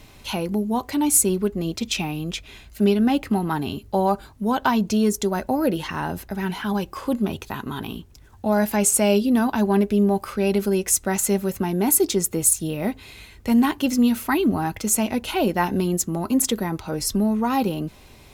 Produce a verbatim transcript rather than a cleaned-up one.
Okay, well, what can I see would need to change for me to make more money? Or what ideas do I already have around how I could make that money? Or if I say, you know, I want to be more creatively expressive with my messages this year, then that gives me a framework to say, okay, that means more Instagram posts, more writing.